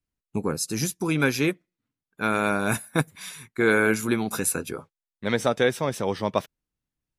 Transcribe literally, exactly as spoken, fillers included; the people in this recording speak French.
Donc voilà, c'était juste pour imager euh, que je voulais montrer ça, tu vois. Non mais c'est intéressant et ça rejoint parfaitement